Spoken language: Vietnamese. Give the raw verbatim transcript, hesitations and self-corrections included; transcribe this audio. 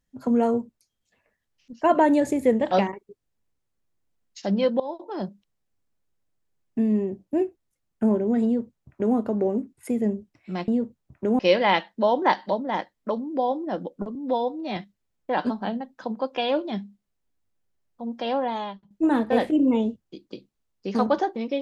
Không lâu. Có bao nhiêu season tất Ở, cả? Hình như bốn à. Ừ. Ừ. Ồ đúng rồi, hình như đúng rồi, có bốn season. Mà hình như đúng rồi. Kiểu là bốn là bốn là đúng bốn là đúng bốn nha. Tức là không phải nó không có kéo nha. Không kéo ra. Nhưng mà Tức cái là phim này chị, chị, chị không ừ. có thích những cái